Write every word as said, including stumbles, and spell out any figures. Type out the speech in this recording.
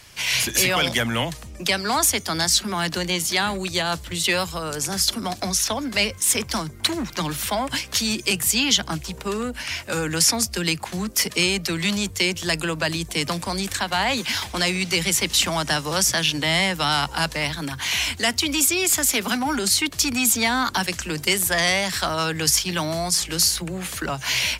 C'est, c'est quoi on... le gamelan ? Gamelan, c'est un instrument indonésien où il y a plusieurs euh, instruments ensemble, mais c'est un tout, dans le fond, qui exige un petit peu euh, le sens de l'écoute et de l'unité, de la globalité. Donc, on y travaille. On a eu des réceptions à Davos, à Genève, à, à Berne. La Tunisie, ça, c'est vraiment le sud tunisien avec le désert, euh, le silence, le souffle.